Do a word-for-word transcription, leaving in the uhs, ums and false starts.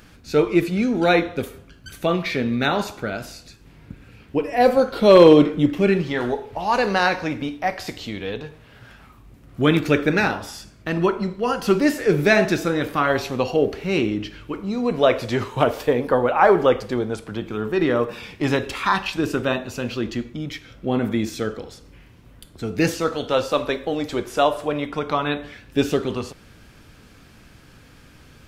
So if you write the function mouse pressed, whatever code you put in here will automatically be executed when you click the mouse. And what you want, so this event is something that fires for the whole page. What you would like to do, I think, or what I would like to do in this particular video, is attach this event essentially to each one of these circles. So this circle does something only to itself when you click on it. This circle does